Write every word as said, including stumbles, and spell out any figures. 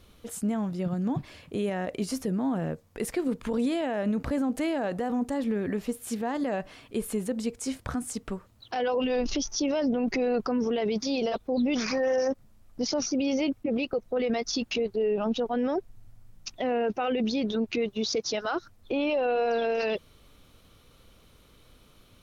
Ciné Environnement. Et, euh, et justement, euh, est-ce que vous pourriez euh, nous présenter euh, davantage le, le festival euh, et ses objectifs principaux ? Alors le festival, donc euh, comme vous l'avez dit, il a pour but de, de sensibiliser le public aux problématiques de l'environnement euh, par le biais donc euh, du septième art. Et euh,